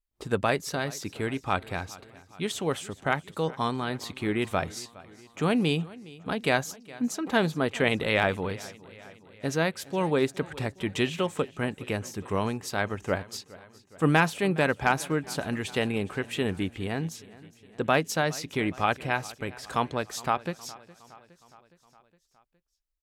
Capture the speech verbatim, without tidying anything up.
to the Bite-Sized Security Podcast, your source for practical online security advice. Join me, my guests, and sometimes my trained A I voice, as I explore ways to protect your digital footprint against the growing cyber threats. From mastering better passwords to understanding encryption and V P Ns, the Bite-Sized Security Podcast breaks complex topics